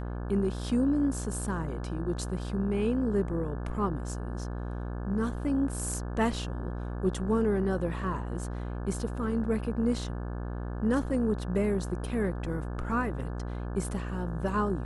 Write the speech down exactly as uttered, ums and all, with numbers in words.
In the human society which the humane liberal promises, nothing special which one or another has is to find recognition. Nothing which bears the character of private is to have value.